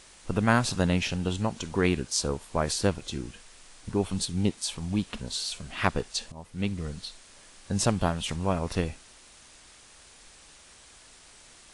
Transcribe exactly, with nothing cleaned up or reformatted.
For the mass of the nation does not degrade itself by servitude. It often submits from weakness, from habit, or from ignorance, and sometimes from loyalty.